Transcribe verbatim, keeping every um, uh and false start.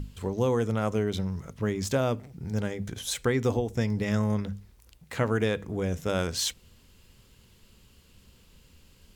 were lower than others and raised up. And then I sprayed the whole thing down, covered it with a